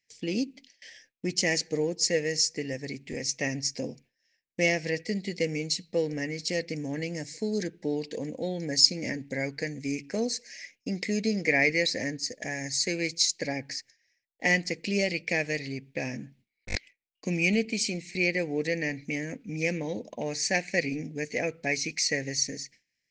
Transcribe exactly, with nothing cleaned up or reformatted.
fleet, which has brought service delivery to a standstill. We have written to the municipal manager demanding a full report on all missing and broken vehicles, including graders and uh, sewage trucks, and a clear recovery plan. Communities in Vrede, Warden and Meermal are suffering without basic services.